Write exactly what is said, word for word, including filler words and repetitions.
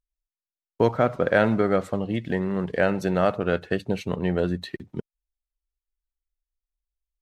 Burckhardt war Ehrenbürger von Riedlingen und Ehrensenator der Technischen Universität München.